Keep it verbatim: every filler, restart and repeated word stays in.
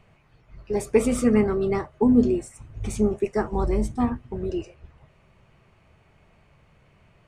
La especie se denomina "humilis", que significa modesta, humilde.